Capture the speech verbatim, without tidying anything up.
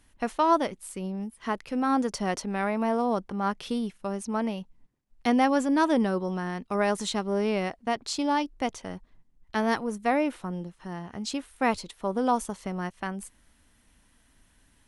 Her father, it seems, had commanded her to marry my lord the Marquis for his money, and there was another nobleman, or else a chevalier, that she liked better, and that was very fond of her, and she fretted for the loss of him, I fancy.